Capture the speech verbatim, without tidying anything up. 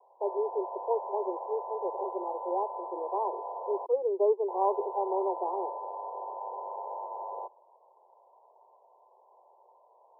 Magnesium supports more than three hundred enzymatic reactions in your body, including those involved in hormonal balance.